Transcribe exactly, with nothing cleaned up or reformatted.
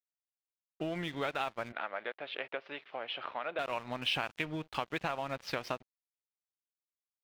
او میگوید اولین عملیاتش احداث یک فاحشه‌خانه در آلمان شرقی بود تا بتواند سیاست